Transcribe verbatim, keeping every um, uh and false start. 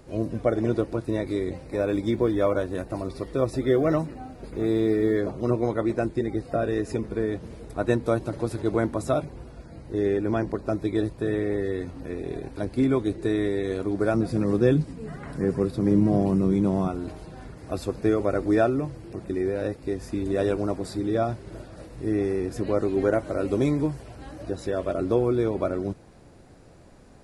un, un par de minutos después tenía que, que dar el equipo y ahora ya estamos en el sorteo, así que bueno, eh, uno como capitán tiene que estar eh, siempre atento a estas cosas que pueden pasar. Eh, lo más importante es que él esté eh, tranquilo, que esté recuperándose en el hotel, eh, por eso mismo no vino al, al sorteo para cuidarlo, porque la idea es que si hay alguna posibilidad eh, se pueda recuperar para el domingo, ya sea para el doble o para algún